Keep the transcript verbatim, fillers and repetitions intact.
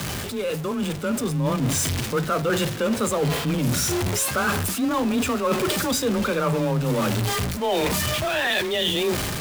que é dono de tantos nomes, portador de tantas alcunhas, está finalmente um audiolog. Por que, que você nunca gravou um audiolog? Bom, é, minha gente,